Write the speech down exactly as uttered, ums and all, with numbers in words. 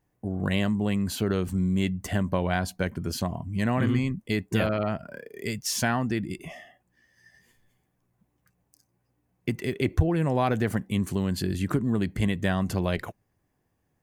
rambling sort of mid-tempo aspect of the song. You know what mm-hmm. I mean? It yeah. uh, it sounded it, it it pulled in a lot of different influences. You couldn't really pin it down to like